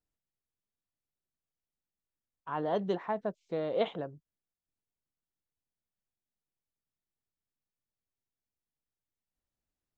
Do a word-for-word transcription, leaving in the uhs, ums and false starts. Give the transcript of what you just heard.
على قد لحافك آه، احلم.